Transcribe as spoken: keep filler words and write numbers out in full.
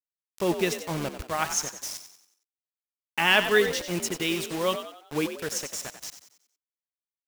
focused on the process. Average in today's world, wait for success.